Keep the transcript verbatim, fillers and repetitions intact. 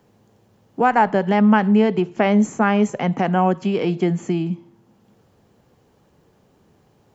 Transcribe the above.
what are the landmarks near Defence Science and Technology Agency?